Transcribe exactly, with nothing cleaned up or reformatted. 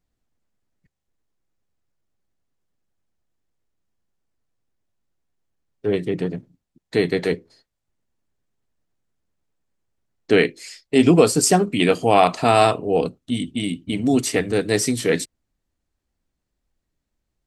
对对对对对对对对，诶，如果是相比的话，他我以以以目前的那薪水